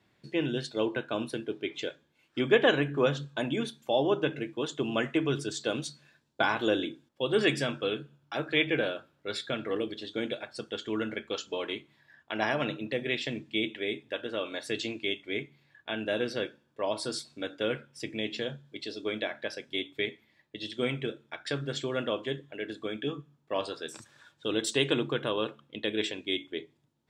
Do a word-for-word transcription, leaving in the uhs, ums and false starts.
recipient list router comes into picture. You get a request and you forward that request to multiple systems parallelly. For this example, I've created a REST controller which is going to accept a student request body, and I have an integration gateway, that is our messaging gateway, and there is a process method signature which is going to act as a gateway, which is going to accept the student object and it is going to process it. So let's take a look at our integration gateway.